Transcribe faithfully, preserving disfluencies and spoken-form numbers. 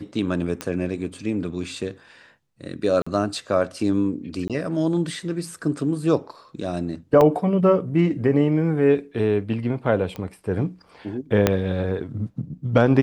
Diyeyim hani veterinere götüreyim de bu işi e, bir aradan çıkartayım diye ama onun dışında bir sıkıntımız yok yani. Ya o konuda bir deneyimimi ve e, bilgimi paylaşmak isterim. Hı hı. E, Ben de